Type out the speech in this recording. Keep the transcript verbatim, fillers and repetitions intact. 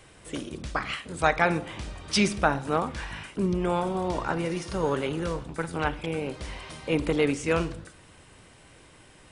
Sí, bah, sacan chispas, ¿no? No había visto o leído un personaje en televisión